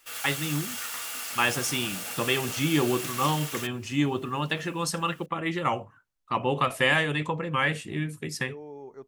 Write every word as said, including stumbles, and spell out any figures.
mais nenhum. Mas assim, tomei um dia, o outro não, tomei um dia, o outro não, até que chegou uma semana que eu parei geral. Acabou o café, eu nem comprei mais e fiquei sem. Eu, eu